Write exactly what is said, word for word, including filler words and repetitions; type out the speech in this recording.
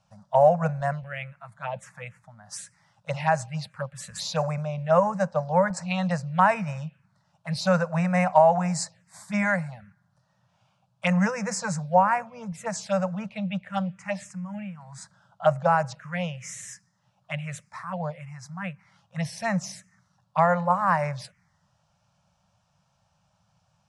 all remembering of God's faithfulness. It has these purposes. So we may know that the Lord's hand is mighty, and so that we may always fear him. And really, this is why we exist, so that we can become testimonials of God's grace and his power and his might. In a sense, our lives